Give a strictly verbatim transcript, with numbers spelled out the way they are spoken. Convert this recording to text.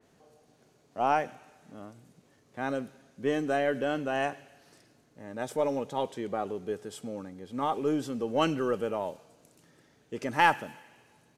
right? Uh, kind of been there, done that. And that's what I want to talk to you about a little bit this morning, is not losing the wonder of it all. It can happen.